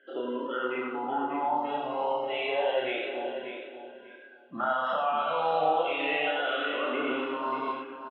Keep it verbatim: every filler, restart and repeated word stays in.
كلهم ديارهم ما فعلوا إلا قليل